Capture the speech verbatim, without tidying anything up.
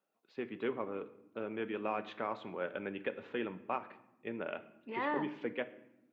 say if you do have a uh, maybe a large scar somewhere, and then you get the feeling back in there, yeah. you probably forget